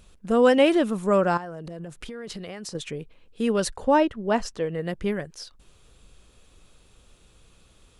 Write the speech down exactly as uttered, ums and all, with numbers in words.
Though a native of Rhode Island and of Puritan ancestry, he was quite Western in appearance.